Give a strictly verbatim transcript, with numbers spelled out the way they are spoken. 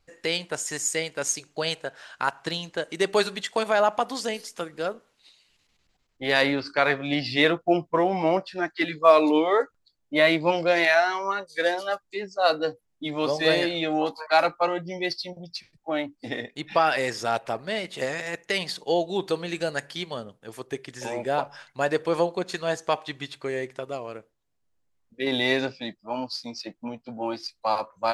setenta, sessenta, cinquenta, a trinta, e depois o Bitcoin vai lá para duzentos, tá ligado? E aí os caras ligeiro comprou um monte naquele valor e aí vão ganhar uma grana pesada. E você e o outro cara parou de investir em Bitcoin. E pa... Exatamente, é, é tenso. Ô, Gu, estão me ligando aqui, mano. Eu vou ter que desligar, Opa. mas depois vamos continuar esse papo de Bitcoin aí que tá da hora. Beleza, Felipe. Vamos sim, sempre muito bom esse papo. Vai